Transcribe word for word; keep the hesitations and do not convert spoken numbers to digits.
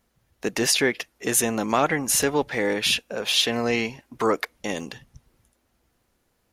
The district is in the modern civil parish of Shenley Brook End.